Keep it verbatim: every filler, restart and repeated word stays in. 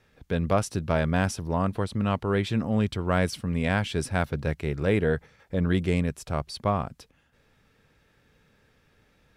been busted by a massive law enforcement operation only to rise from the ashes half a decade later and regain its top spot.